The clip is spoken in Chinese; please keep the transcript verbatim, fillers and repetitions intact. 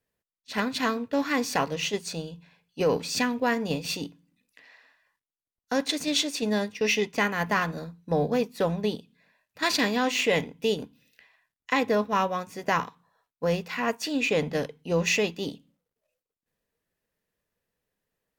常常都和小的事情有相关联系。而这件事情呢，就是加拿大呢某位总理，他想要选定爱德华王子岛为他竞选的游说地。